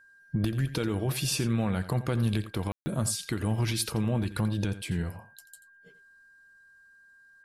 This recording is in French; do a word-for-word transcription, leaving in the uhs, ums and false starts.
Débute alors officiellement la campagne électorale ainsi que l'enregistrement des candidatures.